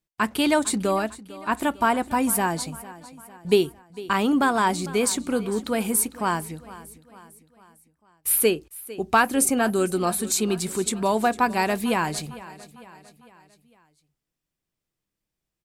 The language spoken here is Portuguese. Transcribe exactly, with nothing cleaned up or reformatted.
Aquele outdoor atrapalha a paisagem. B. A embalagem deste produto é reciclável. C. O patrocinador do nosso time de futebol vai pagar a viagem.